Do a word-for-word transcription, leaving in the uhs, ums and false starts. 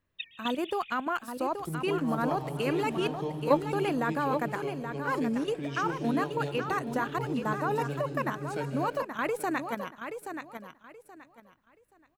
ᱟᱞᱮ ᱫᱚ ᱟᱢᱟᱜ ᱥᱚᱯᱷᱴ ᱥᱠᱤᱞ ᱢᱟᱱᱚᱛ ᱮᱢ ᱞᱟᱹᱜᱤᱫ ᱚᱠᱛᱚ ᱞᱮ ᱞᱟᱜᱟᱣ ᱟᱠᱟᱫᱟ, ᱟᱨ ᱱᱤᱛ ᱟᱢ ᱚᱱᱟ ᱠᱚ ᱮᱴᱟᱜ ᱡᱟᱦᱟᱸᱨᱮᱢ ᱞᱟᱜᱟᱣ ᱞᱟᱹᱜᱤᱫᱚᱜ ᱠᱟᱱᱟ? ᱱᱚᱣᱟ ᱫᱚ ᱟᱹᱲᱤᱥᱟᱱᱟᱜ ᱠᱟᱱᱟ ᱟᱹᱲᱤᱥᱟᱱᱟᱜ ᱠᱟᱱᱟ ᱟᱹᱲᱤᱥᱟᱱᱟᱜ ᱠᱟᱱᱟ ᱾